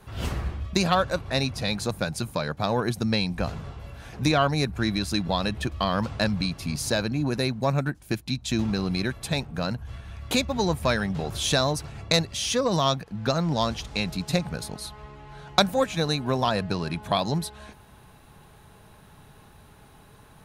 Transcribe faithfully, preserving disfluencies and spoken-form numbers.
The heart of any tank's offensive firepower is the main gun. The Army had previously wanted to arm M B T seventy with a one hundred fifty-two millimeter tank gun capable of firing both shells and Shillelagh gun-launched anti-tank missiles. Unfortunately, reliability problems